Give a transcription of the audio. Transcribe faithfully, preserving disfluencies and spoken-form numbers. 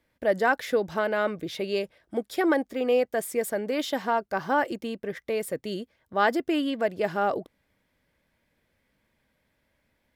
प्रजाक्षोभानां विषये मुख्यमन्त्रिणे तस्य सन्देशः कः इति पृष्टे सति वाजपेयीवर्यः उक्तवान्